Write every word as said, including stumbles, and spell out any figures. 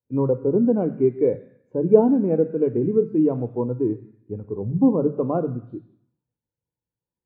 என்னோட பிறந்த நாள் கேட்க சரியான நேரத்துல டெலிவரி செய்யாம போனது எனக்கு ரொம்ப வருத்தமா இருந்துச்சு.